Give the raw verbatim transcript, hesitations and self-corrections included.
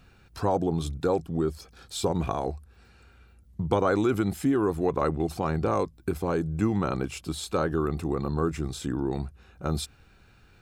problems dealt with somehow. But I live in fear of what I will find out if I do manage to stagger into an emergency room and